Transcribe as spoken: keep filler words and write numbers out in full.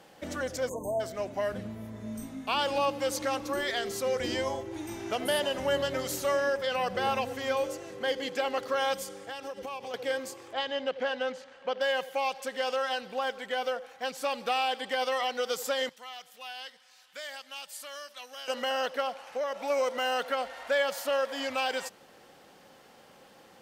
Patriotism has no party. I love this country, and so do you. The men and women who serve in our battlefields may be Democrats and Republicans and independents, but they have fought together and bled together, and some died together under the same proud flag. They have not served a red America or a blue America. They have served the United States.